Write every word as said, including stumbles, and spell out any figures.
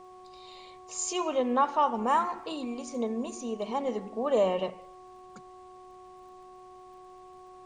Tessiwel Nna Faḍma i yelli-s n mmi-s yedhan deg wurar.